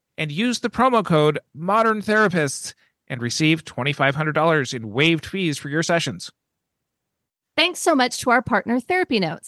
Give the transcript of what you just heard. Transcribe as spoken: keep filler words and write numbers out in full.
and use the promo code Modern Therapists and receive twenty-five hundred dollars in waived fees for your sessions. Thanks so much to our partner, Therapy Notes.